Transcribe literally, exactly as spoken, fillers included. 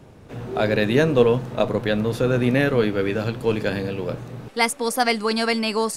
agrediéndolo, apropiándose de dinero y bebidas alcohólicas en el lugar. La esposa del dueño del negocio